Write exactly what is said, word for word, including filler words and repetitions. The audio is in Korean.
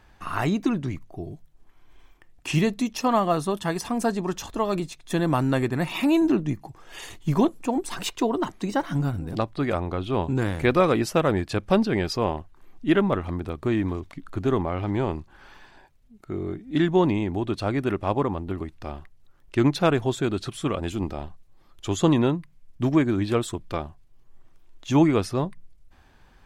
아이들도 있고 길에 뛰쳐나가서 자기 상사 집으로 쳐들어가기 직전에 만나게 되는 행인들도 있고 이건 좀 상식적으로 납득이 잘 안 가는데요. 납득이 안 가죠. 네. 게다가 이 사람이 재판정에서 이런 말을 합니다. 거의 뭐 그대로 말하면 그 일본이 모두 자기들을 바보로 만들고 있다. 경찰의 호소에도 접수를 안 해준다. 조선인은 누구에게도 의지할 수 없다. 지옥에 가서